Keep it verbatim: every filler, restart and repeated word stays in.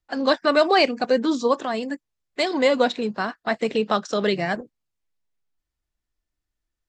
Eu não gosto do meu banheiro, no cabelo dos outros ainda. Nem o meu eu gosto de limpar, mas tem que limpar porque sou obrigada.